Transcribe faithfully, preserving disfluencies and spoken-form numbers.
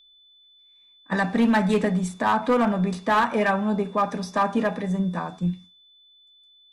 Alla prima dieta di Stato la nobiltà era uno dei quattro stati rappresentati.